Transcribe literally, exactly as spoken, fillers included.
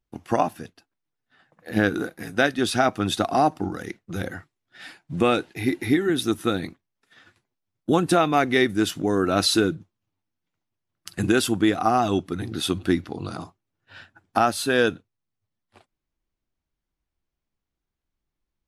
a prophet. Uh, that just happens to operate there. But he, here is the thing. One time I gave this word, I said, and this will be eye-opening to some people now. I said,